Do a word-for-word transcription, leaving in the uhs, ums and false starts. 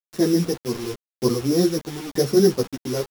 especialmente por los, por los medios de comunicación, en particular